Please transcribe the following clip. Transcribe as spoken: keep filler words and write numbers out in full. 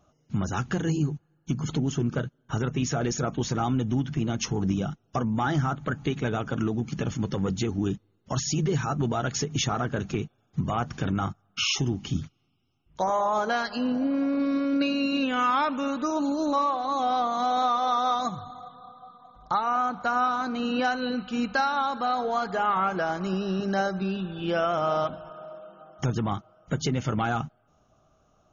मजाक कर रही हो? ये गुफ्तगू सुनकर हजरत ईसा अलैहिस्सलाम ने दूध पीना छोड़ दिया और बाएं हाथ पर टेक लगाकर लोगों की तरफ मुतवज्जे हुए और सीधे हाथ मुबारक से इशारा करके बात करना शुरू की। क़ाल इन्नी अब्दुल्लाह आतानियल किताब व जअलनी नबिय्या। तर्जुमा, बच्चे ने फरमाया,